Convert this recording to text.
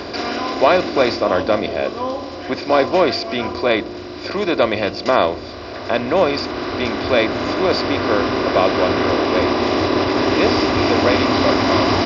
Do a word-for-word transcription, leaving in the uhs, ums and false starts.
While placed on our dummy head, with my voice being played through the dummy head's mouth, and noise being played through a speaker about one meter away. This is a ratings dot com